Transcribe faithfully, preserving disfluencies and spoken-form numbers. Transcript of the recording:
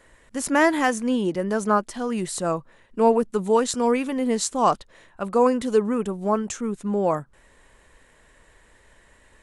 This man has need, and does not tell you so, nor with the voice, nor even in his thought, of going to the root of one truth more.